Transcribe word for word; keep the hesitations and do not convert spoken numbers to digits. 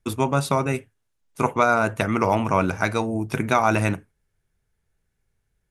اسبوع بقى السعوديه، تروح بقى تعملوا عمره ولا حاجه وترجعوا على هنا.